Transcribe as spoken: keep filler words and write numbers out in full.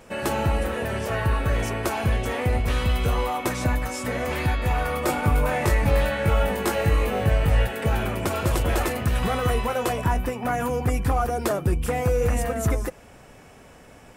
I think my homie caught another case, but he skipped it.